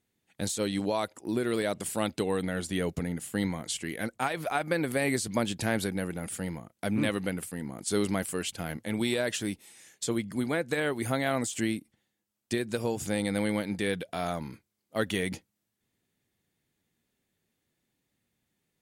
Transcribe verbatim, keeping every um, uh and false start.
And so you walk literally out the front door, and there's the opening to Fremont Street. And I've I've been to Vegas a bunch of times. I've never done Fremont. I've mm. never been to Fremont. So it was my first time. And we actually, so we we went there. We hung out on the street, did the whole thing, and then we went and did um, our gig.